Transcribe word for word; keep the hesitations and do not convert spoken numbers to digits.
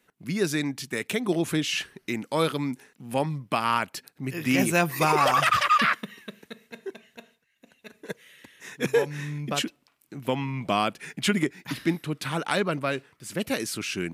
Wir sind der Kängurufisch in eurem Wombat mit D. Reservoir. Wombat. Wombat. Entschuldige, ich bin total albern, weil das Wetter ist so schön.